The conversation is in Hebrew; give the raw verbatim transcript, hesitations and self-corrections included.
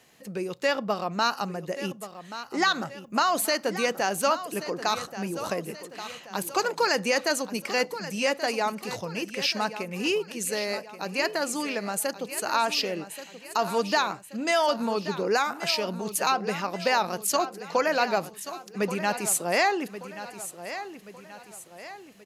ביותר ברמה המדעית. למה? מה עושה את הדיאטה הזאת לכל כך מיוחדת? אז קודם כל הדיאטה הזאת נקראת דיאטה ים תיכונית, כשמה כן היא, כי זה, הדיאטה הזו היא למעשה תוצאה של עבודה מאוד מאוד גדולה, אשר בוצעה בהרבה ארצות, כולל אגב מדינת ישראל.